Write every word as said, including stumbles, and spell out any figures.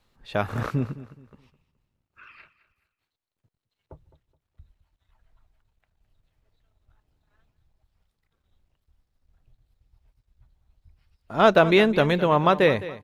Ya. Ah, también, también toman mate.